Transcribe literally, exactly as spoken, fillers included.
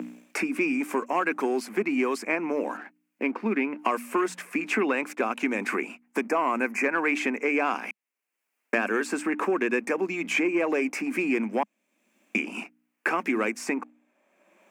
T V for articles, videos, and more, including our first feature-length documentary, The Dawn of Generation A I. Matters is recorded at W J L A T V in Washington. Copyright Sync.